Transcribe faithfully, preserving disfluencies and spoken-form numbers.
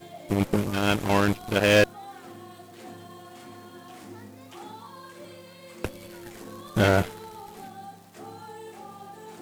Orange ahead. Uh,